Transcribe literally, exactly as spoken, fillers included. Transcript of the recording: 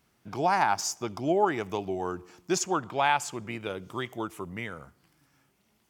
Glass, the glory of the Lord. This word glass would be the Greek word for mirror.